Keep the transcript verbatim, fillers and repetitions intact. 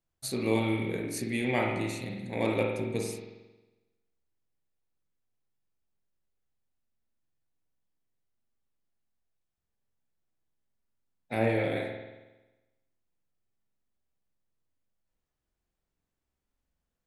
بس اللي هو السي بي يو ما عنديش، يعني هو اللابتوب بس. ايوه ايوه.